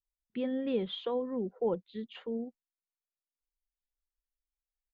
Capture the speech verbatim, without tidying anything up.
编列收入或支出